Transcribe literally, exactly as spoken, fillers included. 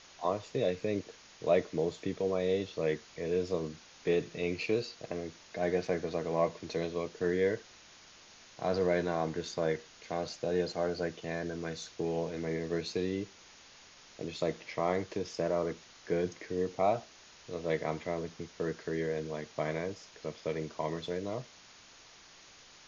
Honestly, I think like most people my age, like it is a bit anxious, and I guess like there's like a lot of concerns about career. As of right now, I'm just like trying to study as hard as I can in my school, in my university, and just like trying to set out a good career path. So, like I'm trying looking for a career in like finance because I'm studying commerce right now.